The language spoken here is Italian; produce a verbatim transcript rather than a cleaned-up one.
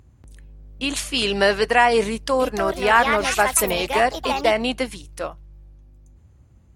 Il film vedrà il ritorno di Arnold Schwarzenegger e Danny DeVito.